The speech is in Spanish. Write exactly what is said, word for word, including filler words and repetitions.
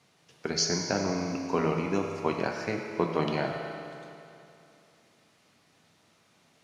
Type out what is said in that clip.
Presentan un colorido follaje otoñal.